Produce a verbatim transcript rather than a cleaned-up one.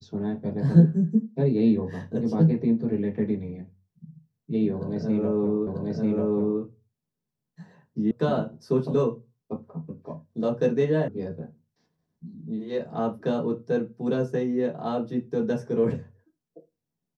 सुना है पहले कभी। यार यही होगा, ये अच्छा। बाकी तीन तो रिलेटेड ही नहीं है। यही होगा, मैं सही लॉक करता हूँ, मैं सही लॉक करता ये का हूँ। सोच पक- लो। पक्का पक्का। लॉक कर दिया जाए। यस है। ये आपका उत्तर पूरा सही है, आप जीतते हो दस करोड़।